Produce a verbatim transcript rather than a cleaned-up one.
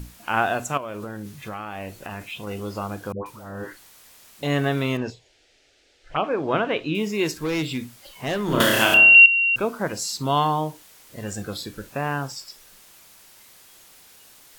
I, that's how I learned to drive, actually, was on a go-kart. And, I mean, it's probably one of the easiest ways you can learn how to... Go-kart is small, it doesn't go super fast.